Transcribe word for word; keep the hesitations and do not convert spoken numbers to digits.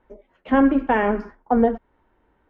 can be found on the